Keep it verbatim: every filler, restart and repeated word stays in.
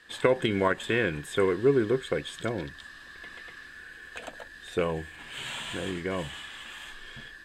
sculpting marks in, so it really looks like stone. So there you go.